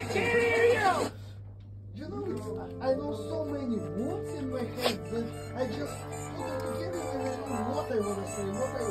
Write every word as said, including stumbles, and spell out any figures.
Cheerio! You know, I know so many words in my head that I just put it together and I know what I want to say, what I